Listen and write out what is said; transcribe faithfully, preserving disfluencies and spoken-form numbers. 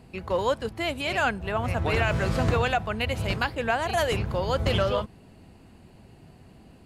El cogote, ¿ustedes vieron? Le vamos a pedir a la producción que vuelva a poner esa imagen. Lo agarra del cogote, lo domina.